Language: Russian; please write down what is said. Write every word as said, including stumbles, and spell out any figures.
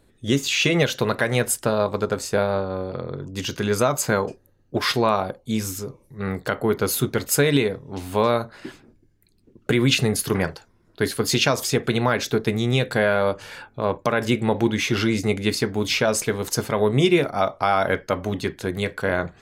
Есть ощущение, что наконец-то вот эта вся диджитализация ушла из какой-то суперцели в привычный инструмент. То есть вот сейчас все понимают, что это не некая парадигма будущей жизни, где все будут счастливы в цифровом мире, а, а это будет некая